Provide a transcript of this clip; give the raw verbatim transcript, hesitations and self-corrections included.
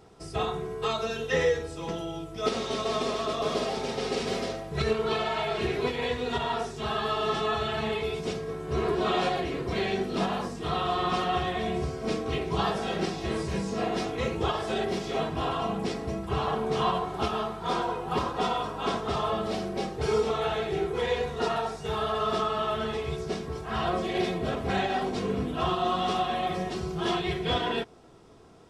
Some other little girl who were you with last night? Who were you with last night? It wasn't your sister, it wasn't your mom. Oh, oh, oh, oh, oh, oh, oh, oh. Who were you with last night? Out in the pale moonlight. Are you gonna